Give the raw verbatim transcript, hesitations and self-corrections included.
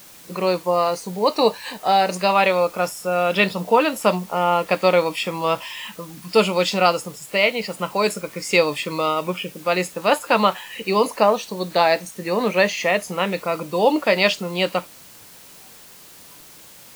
игрой в субботу, разговаривала как раз с Джеймсом Коллинсом, который, в общем, тоже в очень радостном состоянии сейчас находится, как и все, в общем, бывшие футболисты Вест Хэма, и он сказал, что вот да, этот стадион уже ощущается нами как дом, конечно, не так